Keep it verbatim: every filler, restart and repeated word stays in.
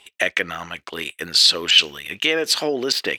economically and socially. Again, it's holistic.